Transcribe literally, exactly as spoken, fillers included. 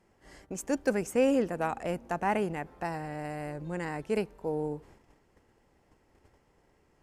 Mistõttu võiks eeldada, et ta pärineb mõne kiriku